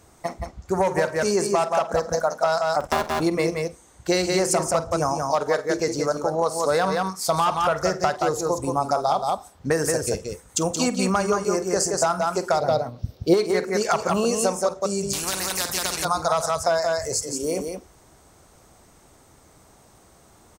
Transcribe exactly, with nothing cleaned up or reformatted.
कि वो व्यक्ति इस बात का प्रयत्न करता अर्थात बीमित कि ये संपत्तियों और व्यक्ति के जीवन को वो स्वयं समाप्त कर दे ताकि उसको बीमा का लाभ मिल सके। चूंकि बीमा योग्य के सिद्धांत के कारण एक व्यक्ति अपनी संपत्ति जीवन इत्यादि का बीमा करा सकता है, इसलिए